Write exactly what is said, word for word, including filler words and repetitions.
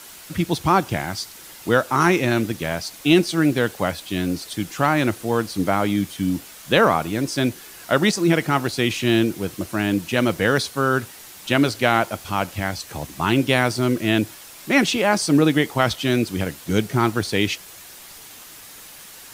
People's Podcast, where I am the guest answering their questions to try and afford some value to their audience. And I recently had a conversation with my friend Gemma Beresford. Gemma's got a podcast called Mindgasm, and man, she asked some really great questions. We had a good conversation.